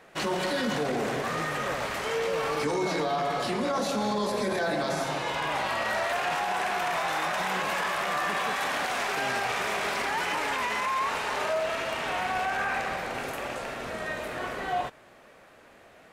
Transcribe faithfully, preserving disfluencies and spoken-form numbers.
得点棒行司は木村庄之助であります。